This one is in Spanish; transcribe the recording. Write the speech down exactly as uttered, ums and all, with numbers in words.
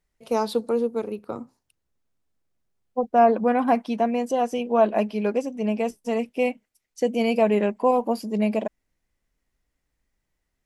Queda súper, súper rico. Total, bueno, aquí también se hace igual. Aquí lo que se tiene que hacer es que se tiene que abrir el coco, se tiene que